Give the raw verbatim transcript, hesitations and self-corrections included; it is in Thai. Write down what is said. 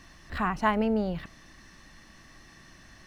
ค่ะใช่ไม่มีค่ะ